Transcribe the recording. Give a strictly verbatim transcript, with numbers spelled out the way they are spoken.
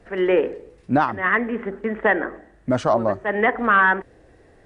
في الله. نعم. انا عندي ستين سنه. ما شاء الله. بستناك مع